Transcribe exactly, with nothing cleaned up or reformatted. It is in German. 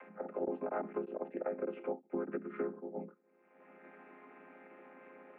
hat großen Einfluss auf die Altersstruktur in der Bevölkerung.